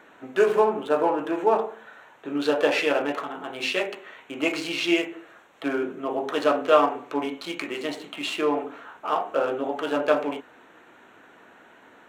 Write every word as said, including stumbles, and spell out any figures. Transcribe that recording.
Nous devons, nous avons le devoir de nous attacher à la mettre en, en échec et d'exiger de nos représentants politiques, des institutions, à, euh, nos représentants politiques,